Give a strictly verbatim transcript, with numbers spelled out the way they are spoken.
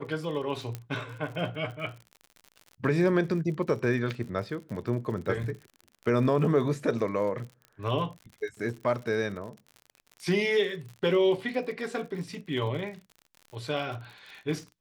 Porque es doloroso. Precisamente un tiempo traté de ir al gimnasio, como tú me comentaste, sí. Pero no, no me gusta el dolor. ¿No? Es, es parte de, ¿no? Sí, pero fíjate que es al principio, ¿eh? O sea, es